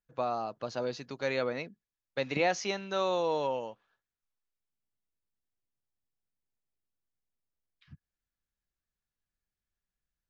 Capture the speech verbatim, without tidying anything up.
para saber si tú querías venir. Vendría siendo,